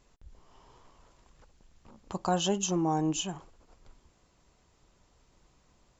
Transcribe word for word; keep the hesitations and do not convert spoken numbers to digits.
покажи джуманджи